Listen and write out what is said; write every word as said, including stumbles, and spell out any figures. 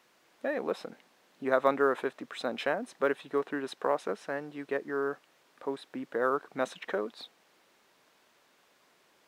hey, listen, you have under a fifty percent chance, but if you go through this process and you get your post-beep error message codes,